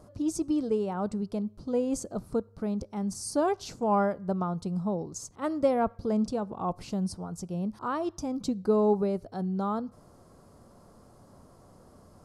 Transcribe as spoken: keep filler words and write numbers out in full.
P C B layout, we can place a footprint and search for the mounting holes. And there are plenty of options once again. I tend to go with a non